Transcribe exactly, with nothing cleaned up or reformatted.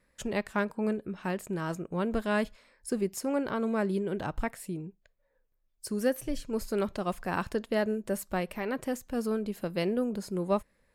Erkrankungen im Hals-Nasen-Ohrenbereich sowie Zungenanomalien und Apraxien. Zusätzlich musste noch darauf geachtet werden, dass bei keiner Testperson die Verwendung des Novavax